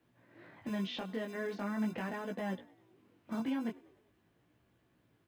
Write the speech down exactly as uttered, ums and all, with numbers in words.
and then shoved it under his arm and got out of bed. I'll be on the